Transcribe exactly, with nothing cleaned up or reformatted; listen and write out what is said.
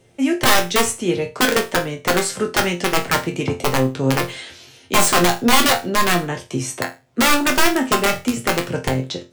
aiuta a gestire correttamente lo sfruttamento dei propri diritti d'autore. Insomma, Miriam non è un'artista, ma è una donna che le artiste le protegge.